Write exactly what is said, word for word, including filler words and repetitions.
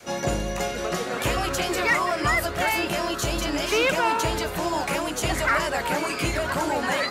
Can we change a rule and laws a person? Can we change a nation? Can we change a fool? Can we change the weather? Can we keep it cool?